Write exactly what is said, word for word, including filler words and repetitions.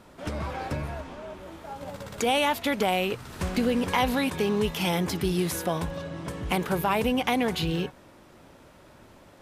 Day after day, doing everything we can to be useful and providing energy